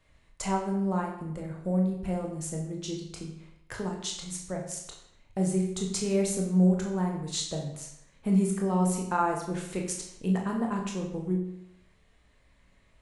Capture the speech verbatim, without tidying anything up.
Talon-like in their horny paleness and rigidity, clutched his breast, as if to tear some mortal anguish thence, and his glassy eyes were fixed in unutterable re-